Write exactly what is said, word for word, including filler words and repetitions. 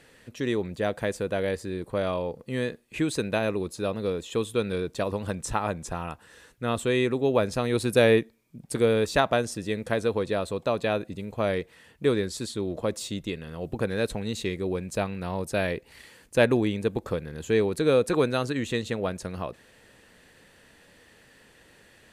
距离我们家开车大概是快要，因为 Houston 大家如果知道那个休斯顿的交通很差很差啦，那所以如果晚上又是在这个下班时间开车回家的时候，到家已经快六点四十五，快七点了，我不可能再重新写一个文章，然后再再录音，这不可能的，所以我这个这个文章是预先先完成好的。